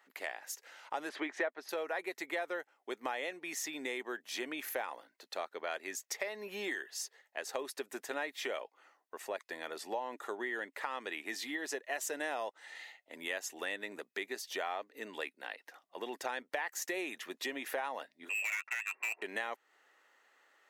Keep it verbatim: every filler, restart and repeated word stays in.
Cast. On this week's episode, I get together with my N B C neighbor Jimmy Fallon to talk about his ten years as host of The Tonight Show, reflecting on his long career in comedy, his years at S N L, and yes, landing the biggest job in late night. A little time backstage with Jimmy Fallon. You and now